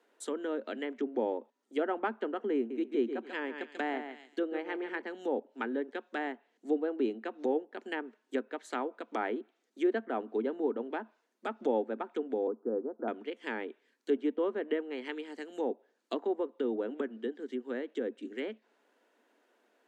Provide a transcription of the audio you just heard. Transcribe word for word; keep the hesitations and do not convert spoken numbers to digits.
Số nơi ở Nam Trung Bộ, gió Đông Bắc trong đất liền duy trì cấp hai, cấp ba, từ ngày hai mươi hai tháng một mạnh lên cấp ba, vùng ven biển cấp bốn, cấp năm, giật cấp sáu, cấp bảy. Dưới tác động của gió mùa Đông Bắc, Bắc Bộ và Bắc Trung Bộ trời rét đậm rét hại. Từ chiều tối và đêm ngày hai mươi hai tháng một, ở khu vực từ Quảng Bình đến Thừa Thiên Huế trời chuyển rét.